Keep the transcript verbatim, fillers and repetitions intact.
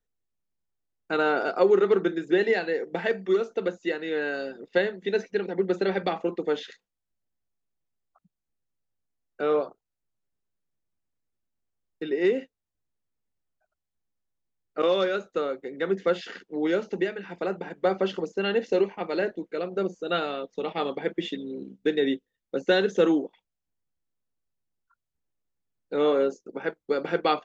انا اول رابر بالنسبه لي يعني بحبه يا اسطى، بس يعني آه، فاهم، في ناس كتير ما بتحبوش، بس انا بحب عفروتو فشخ. اه. الايه؟ اه يا اسطى كان جامد فشخ، ويا اسطى بيعمل حفلات بحبها فشخ، بس انا نفسي اروح حفلات والكلام ده، بس انا بصراحه ما بحبش الدنيا دي، بس انا نفسي اروح. اه يا اسطى بحب بحب